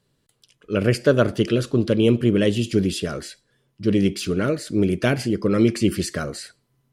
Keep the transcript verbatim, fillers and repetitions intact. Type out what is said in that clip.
La resta d'articles contenien privilegis judicials, jurisdiccionals, militars i econòmics i fiscals.